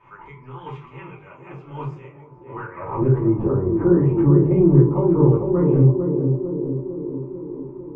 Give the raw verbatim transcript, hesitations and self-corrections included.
Acknowledge Canada as mosaic, where ethnicities are encouraged to retain their cultural expression